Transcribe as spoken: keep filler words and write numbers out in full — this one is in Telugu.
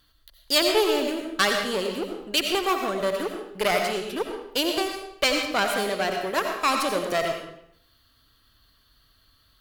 ఎనభై ఏడు, ఐటీఐలు, డిప్లొమా హోల్డర్లు, గ్రాడ్యుయేట్లు, ఇంటర్, టెన్త్ పాస్ అయిన వారు కూడా హాజరవుతారు.